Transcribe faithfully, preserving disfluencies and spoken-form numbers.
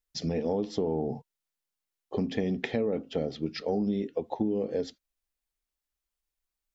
This may also contain characters which only occur as